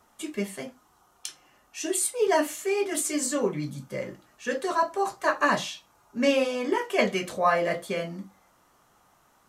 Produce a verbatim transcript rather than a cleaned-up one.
stupéfait. « Je suis la fée de ces eaux, lui dit-elle. Je te rapporte ta hache. Mais laquelle des trois est la tienne ?»